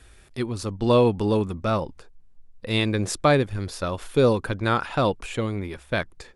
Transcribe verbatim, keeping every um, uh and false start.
It was a blow below the belt, and in spite of himself, Phil could not help showing the effect.